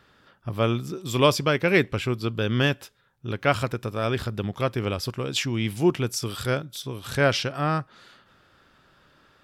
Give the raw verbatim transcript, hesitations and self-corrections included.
אבל זו לא הסיבה העיקרית, פשוט זה באמת לקחת את התהליך הדמוקרטי ולעשות לו איזשהו עיוות לצרכי השעה,